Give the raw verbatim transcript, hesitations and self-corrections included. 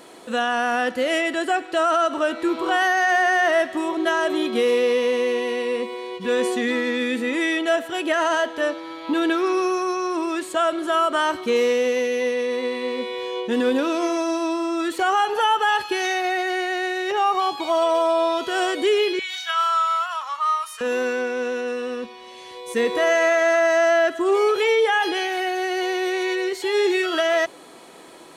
vingt-deux octobre tout prêt pour naviguer. Dessus une frégate, nous nous sommes embarqués. Nous nous sommes embarqués en prompte diligence. C'était pour y aller sur les